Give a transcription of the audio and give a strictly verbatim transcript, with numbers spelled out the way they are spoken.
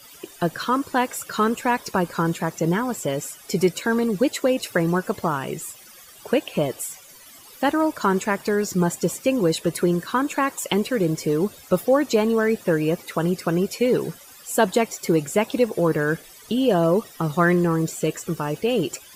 a complex contract-by-contract analysis to determine which wage framework applies. Quick hits. Federal contractors must distinguish between contracts entered into before January thirtieth, twenty twenty-two, subject to Executive Order E O one oh nine six five eight,